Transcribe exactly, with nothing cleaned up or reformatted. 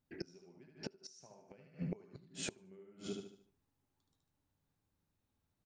zéro huit cent vingt Bogny-sur-Meuse.